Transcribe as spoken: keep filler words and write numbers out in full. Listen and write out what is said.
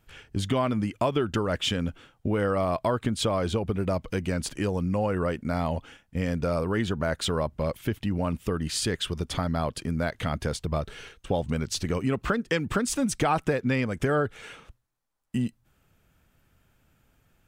has gone in the other direction, where uh, Arkansas has opened it up against Illinois right now, and uh, the Razorbacks are up uh, fifty-one thirty-six with a timeout in that contest, about twelve minutes to go. You know, Prin- and Princeton's got that name. Like, there are